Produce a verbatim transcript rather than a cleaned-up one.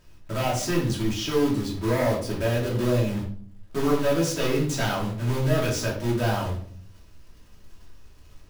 Of our sins we've shoulders broad to bear the blame, but we'll never stay in town and we'll never settle down.